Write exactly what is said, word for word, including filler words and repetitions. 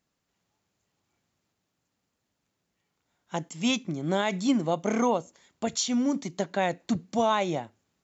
ответь мне на один вопрос почему ты такая тупая